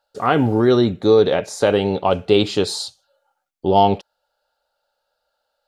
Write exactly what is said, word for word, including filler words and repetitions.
I'm really good at setting audacious long